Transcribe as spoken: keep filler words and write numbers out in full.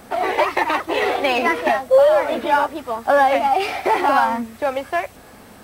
Names. Individual people. All right. Okay. Um, do you want me to start?